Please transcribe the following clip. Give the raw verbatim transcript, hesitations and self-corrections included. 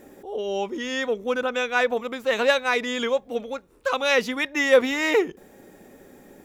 โอ้พี่ผมควรจะทำยังไงผมจะเป็นเสกเขายังไงดีหรือว่าผมควรทำไงชีวิตดีอะพี่